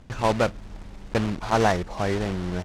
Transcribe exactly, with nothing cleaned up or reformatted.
เขาแบบเป็นอะไรพอยต์อะไรอย่างเงี้ย